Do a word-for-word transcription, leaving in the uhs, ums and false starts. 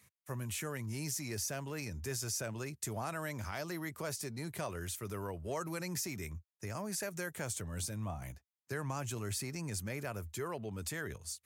From ensuring easy assembly and disassembly to honoring highly requested new colors for their award-winning seating, they always have their customers in mind. Their modular seating is made out of durable materials